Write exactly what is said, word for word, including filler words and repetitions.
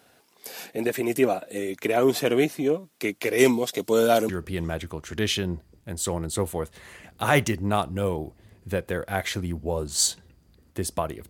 En definitiva, eh, crear un servicio que creemos que puede dar European magical tradition and so on and so forth. I did not know that there actually was this body of